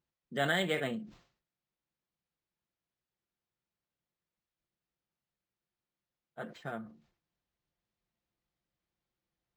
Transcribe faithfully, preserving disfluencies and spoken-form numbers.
जाना है क्या कहीं? अच्छा।